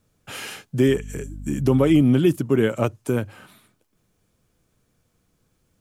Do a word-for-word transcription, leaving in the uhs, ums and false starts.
det, de var inne lite på det att